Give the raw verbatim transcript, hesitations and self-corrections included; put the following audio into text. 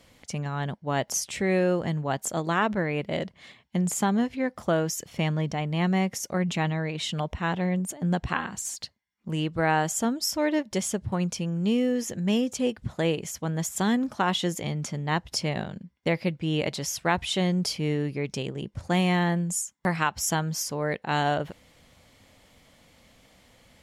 on what's true and what's elaborated in some of your close family dynamics or generational patterns in the past. Libra, some sort of disappointing news may take place when the sun clashes into Neptune. There could be a disruption to your daily plans, perhaps some sort of